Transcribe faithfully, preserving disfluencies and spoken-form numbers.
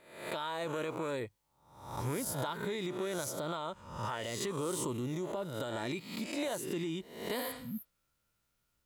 काय बरे पळय, खंयच दाखय लिपय नासतना भाड्याचें घर सोदून दिवपाक दलाली कितली आसतली तें